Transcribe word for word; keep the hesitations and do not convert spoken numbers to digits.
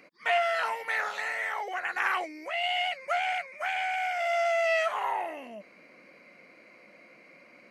Meow, meow, meow, and now win, win, win.